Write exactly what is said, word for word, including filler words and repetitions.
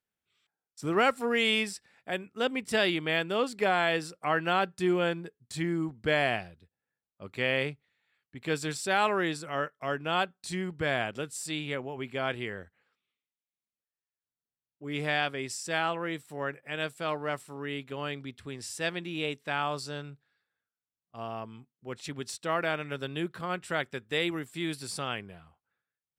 So the referees, and let me tell you, man, those guys are not doing too bad, okay? Because their salaries are are not too bad. Let's see here what we got here. We have a salary for an N F L referee going between seventy-eight thousand dollars, um, what she would start out under the new contract that they refuse to sign now.